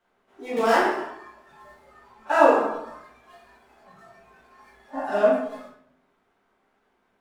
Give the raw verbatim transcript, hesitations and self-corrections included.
U one. Oh. Uh-oh.